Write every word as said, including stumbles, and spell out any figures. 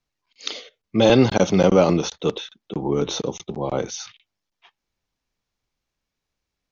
Men have never understood the words of the wise.